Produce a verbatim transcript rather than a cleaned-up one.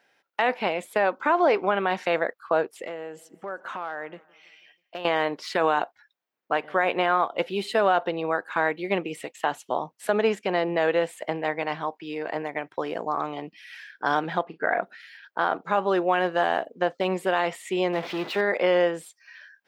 Okay, so probably one of my favorite quotes is work hard and show up. Like right now, if you show up and you work hard, you're going to be successful. Somebody's going to notice and they're going to help you and they're going to pull you along and um, help you grow. Um, probably one of the, the things that I see in the future is